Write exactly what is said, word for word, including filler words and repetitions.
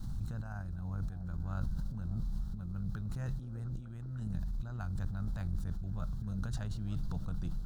ก็ได้นะเว้ยเป็นแบบว่าเหมือนเหมือนมันเป็นแค่อีเวนต์อีเวนต์นึงอ่ะแล้วหลังจากนั้นแต่งเสร็จปุ๊บอ่ะมึงก็ใช้ชีวิตปกติ